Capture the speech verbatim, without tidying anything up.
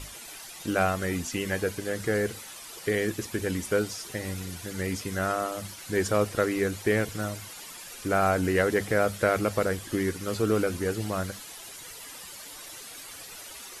la medicina, ya tendrían que haber eh, especialistas en, en medicina de esa otra vida alterna. La ley habría que adaptarla para incluir no solo las vidas humanas,